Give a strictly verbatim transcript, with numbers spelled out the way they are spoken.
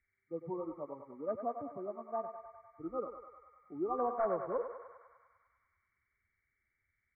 del pueblo de Israel. Si hubiera hecho antes, podía mandar, primero, hubiera levantado dos,